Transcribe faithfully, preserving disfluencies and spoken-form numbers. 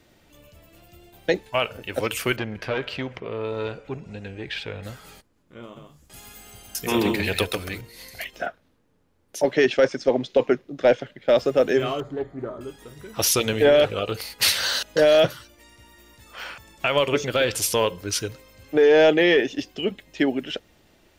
Hey. Warte, ihr wollt vorher den Metallcube äh, unten in den Weg stellen, ne? Ja. Ich wollte den ja doch bewegen. Alter. Okay, ich weiß jetzt, warum es doppelt und dreifach gecastet hat eben. Ja, es leckt wieder alles, danke. Hast du nämlich ja. gerade. Ja. Einmal drücken reicht, das dauert ein bisschen. Nee, nee, ich, ich drück theoretisch